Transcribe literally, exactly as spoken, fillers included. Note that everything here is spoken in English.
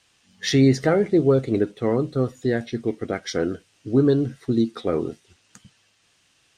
She is currently working in the Toronto theatrical production "Women Fully Clothed".